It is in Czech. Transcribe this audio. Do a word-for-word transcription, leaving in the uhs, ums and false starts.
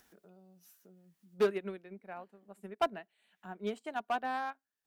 byl jednou jeden král, to vlastně vypadne. A mě ještě napadá,